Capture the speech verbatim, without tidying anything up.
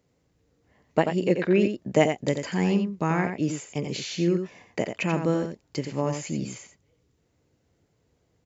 but he agreed that the time bar is an issue that troubles divorcees.